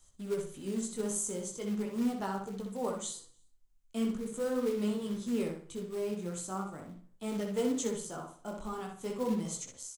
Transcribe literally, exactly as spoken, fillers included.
You refuse to assist in bringing about the divorce and prefer remaining here to brave your sovereign and avenge yourself upon a fickle mistress.